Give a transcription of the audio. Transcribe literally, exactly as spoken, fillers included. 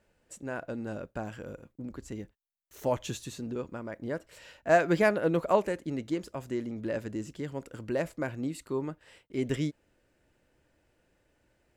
Na een uh, paar, uh, hoe moet ik het zeggen, foutjes tussendoor, maar maakt niet uit. Uh, we gaan uh, nog altijd in de gamesafdeling blijven deze keer, want er blijft maar nieuws komen. E drie